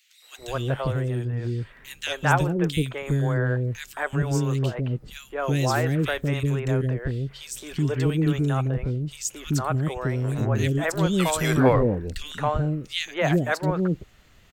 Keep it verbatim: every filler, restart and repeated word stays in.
what the hell are we gonna do? And that was the game where everyone was like, yo, why is Fred VanVleet out there? He's literally doing nothing. He's not scoring. What if everyone's calling him? Calling, yeah, everyone's